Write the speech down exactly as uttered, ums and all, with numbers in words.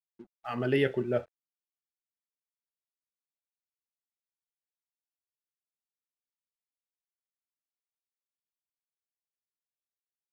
العملية كلّها.